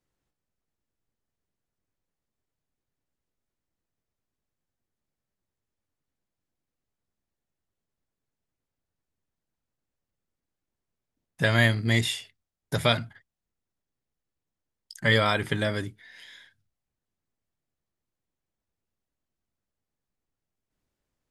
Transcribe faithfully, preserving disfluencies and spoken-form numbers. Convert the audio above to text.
تمام ماشي. اتفقنا. ايوه عارف اللعبة دي.